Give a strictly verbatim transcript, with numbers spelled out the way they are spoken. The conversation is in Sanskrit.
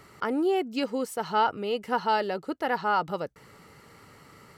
अन्येद्युः सः मेघः लघुतरः अभवत्।